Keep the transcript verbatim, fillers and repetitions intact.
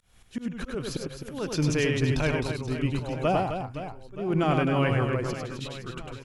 You could have said Philliton's age entitles to be called back, but he would not annoy her by saying she